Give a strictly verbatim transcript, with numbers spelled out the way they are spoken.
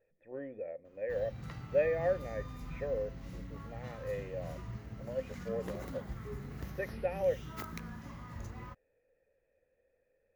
through them, and they are they are nice and short. This is not a uh, commercial for them, but six dollars.